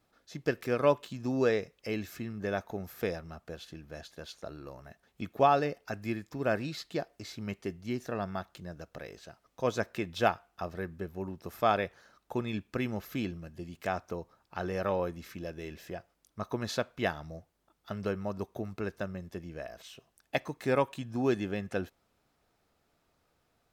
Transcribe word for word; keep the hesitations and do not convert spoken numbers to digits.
Sì, perché Rocky due è il film della conferma per Sylvester Stallone, il quale addirittura rischia e si mette dietro la macchina da presa, cosa che già avrebbe voluto fare con il primo film dedicato all'eroe di Filadelfia, ma come sappiamo andò in modo completamente diverso. Ecco che Rocky due diventa il